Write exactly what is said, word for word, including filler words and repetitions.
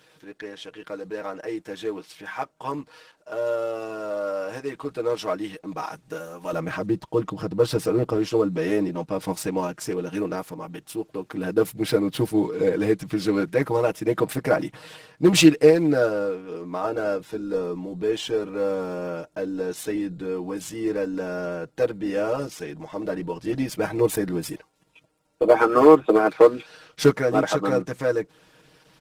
أفريقيا الشقيقة لا يبالغ عن أي تجاوز في حقهم. آه هذا كنت نرجع عليه من بعد. فوالا ما حبيت نقول لكم خاطر برشا سألوني قالوا شنو هو البيان ينون با فورسيمون اكسي ولا غيره نعرفوا مع بيت سوق. دونك الهدف مش انه تشوفوا الهاتف الجوال تاعكم، انا اعطيناكم فكره عليه. نمشي الان معنا في المباشر السيد وزير التربيه السيد محمد علي بورديلي. صباح النور سيد الوزير. صباح النور، صباح الفل. شكرا لك، شكرا لتفاعلك.